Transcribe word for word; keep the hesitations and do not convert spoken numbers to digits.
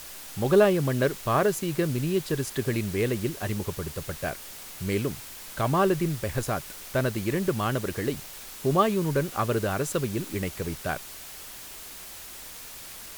முகலாய மன்னர் பாரசீக மினியேச்சரிஸ்டுகளின் வேலையில் அறிமுகப்படுத்தப்பட்டார், மேலும் கமாலெடின் பெஹ்சாத் தனது இரண்டு மாணவர்களை ஹுமாயூனுடன் அவரது அரசவையில் இணைக்க வைத்தார்.